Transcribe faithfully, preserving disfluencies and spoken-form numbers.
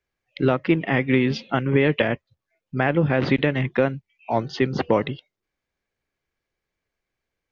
Larkin agrees, unaware that Mallow has hidden a gun on Sim's body.